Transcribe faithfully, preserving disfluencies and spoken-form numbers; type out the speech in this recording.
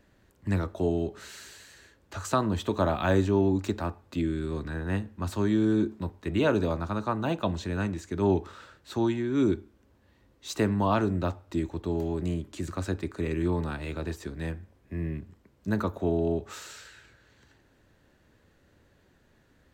なんかこうたくさんの人から愛情を受けたっていうようなね、まあそういうのってリアルではなかなかないかもしれないんですけど、そういう視点もあるんだっていうことに気づかせてくれるような映画ですよね。うん、なんかこう